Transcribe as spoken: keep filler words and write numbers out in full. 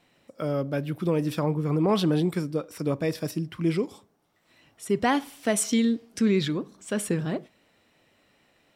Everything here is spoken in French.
euh, bah, du coup, dans les différents gouvernements, j'imagine que ça doit, ça doit pas être facile tous les jours. C'est pas facile tous les jours, ça c'est vrai.